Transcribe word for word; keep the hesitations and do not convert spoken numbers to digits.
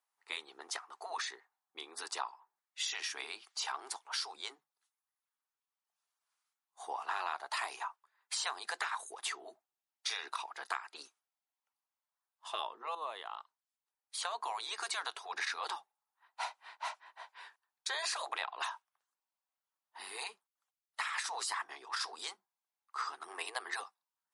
给你们讲的故事名字叫《是谁抢走了树荫》。火辣辣的太阳像一个大火球，炙烤着大地。好热呀！小狗一个劲儿地吐着舌头，真受不了了。哎，大树下面有树荫，可能没那么热，